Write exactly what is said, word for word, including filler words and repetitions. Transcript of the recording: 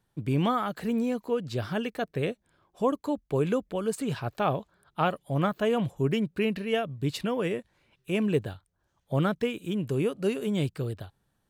ᱵᱤᱢᱟᱹ ᱟᱹᱠᱷᱨᱤᱧᱤᱭᱟᱹ ᱠᱚ ᱡᱟᱦᱟᱸ ᱞᱮᱠᱟᱛᱮ ᱦᱚᱲ ᱠᱚ ᱯᱳᱭᱞᱳ ᱯᱚᱞᱤᱥᱤ ᱦᱟᱛᱟᱣ ᱟᱨ ᱚᱱᱟ ᱛᱟᱭᱚᱢ ᱦᱩᱰᱤᱧ ᱯᱨᱤᱱᱴ ᱨᱮᱭᱟᱜ ᱵᱤᱪᱷᱱᱟᱹᱣ ᱮ ᱮᱢ ᱞᱮᱫᱟ ᱚᱱᱟᱛᱮ ᱤᱧ ᱫᱚᱭᱚᱜ ᱫᱚᱭᱚᱜ ᱤᱧ ᱟᱹᱭᱠᱟᱹᱣ ᱮᱫᱟ ᱾